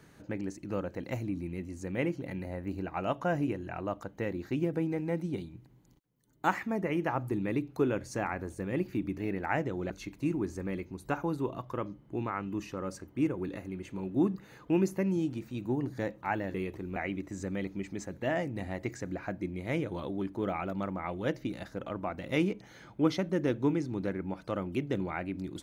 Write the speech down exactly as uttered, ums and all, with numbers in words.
مجلس إدارة الأهلي لنادي الزمالك لأن هذه العلاقة هي العلاقة التاريخية بين الناديين. أحمد عيد عبد الملك: كولر ساعد الزمالك في بداية غير العادة ولعبش كتير والزمالك مستحوذ وأقرب وما عندوش شراسة كبيرة والأهلي مش موجود ومستني يجي فيه جول غ... على غاية المعيبة. الزمالك مش مصدقة إنها هتكسب لحد النهاية وأول كرة على مرمى عواد في آخر أربع دقايق. وشدد جوميز: مدرب محترم جدا وعاجبني